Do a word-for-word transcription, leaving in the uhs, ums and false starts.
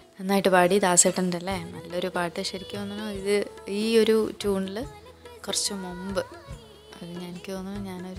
നന്നായിട്ട് പാടി ദാസേട്ടൻ്റെ അല്ലേ, നല്ലൊരു പാട്ട്. ശരിക്കും തോന്നുന്നു ഇത് ഈ ഒരു ട്യൂണിൽ കുറച്ച് മുമ്പ് അത് എനിക്ക് തോന്നുന്നു ഞാനൊരു